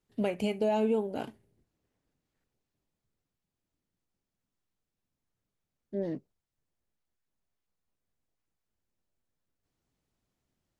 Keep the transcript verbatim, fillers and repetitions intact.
每天都要用的。嗯